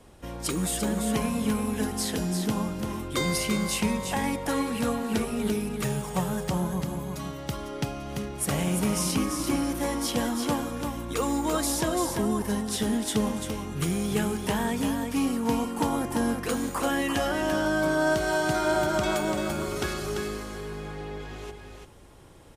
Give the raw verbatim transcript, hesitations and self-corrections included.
就算没有了承诺，用心去爱都有美丽的花朵。在你心里的角落，有我守护的执着。你要答应比我过得更快乐。